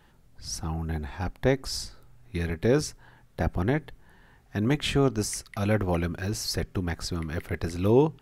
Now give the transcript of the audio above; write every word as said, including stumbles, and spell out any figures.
Sound and haptics. Here it is. Tap on it and make sure this alert volume is set to maximum. If it is low,